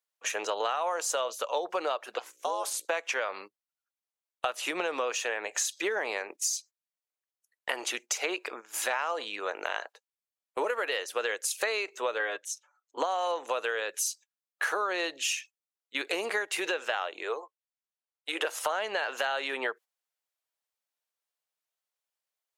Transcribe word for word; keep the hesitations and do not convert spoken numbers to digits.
emotions, allow ourselves to open up to the full spectrum of human emotion and experience, and to take value in that. Whatever it is, whether it's faith, whether it's love, whether it's courage, you anchor to the value, you define that value in your